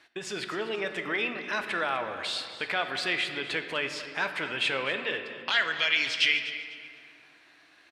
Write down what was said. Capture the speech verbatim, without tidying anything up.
This is Grilling at the Green After Hours, the conversation that took place after the show ended. Hi everybody, it's Jake.